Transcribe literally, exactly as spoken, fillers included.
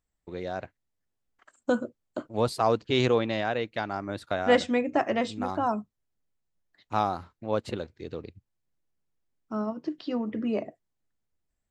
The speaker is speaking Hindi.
हो गई यार। वो साउथ की हीरोइन है यार, एक क्या नाम है उसका यार। रश्मिका नाम। रश्मिका। हाँ वो अच्छी लगती है थोड़ी। हाँ वो तो क्यूट भी है।